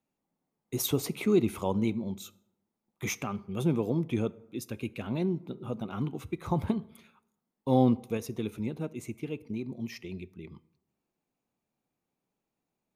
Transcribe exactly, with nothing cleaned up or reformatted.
ist so 'ne Security-Frau neben uns gestanden. Weiß nicht warum, die hat ist da gegangen, d hat einen Anruf bekommen und weil sie telefoniert hat, ist sie direkt neben uns stehen geblieben.